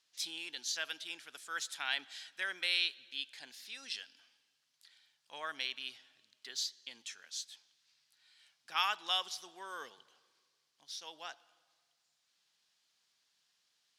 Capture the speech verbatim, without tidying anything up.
and seventeen for the first time, there may be confusion or maybe disinterest. God loves the world. Well, so what?